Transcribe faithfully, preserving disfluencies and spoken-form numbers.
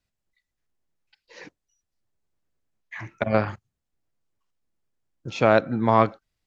آه، مش عارف ما هو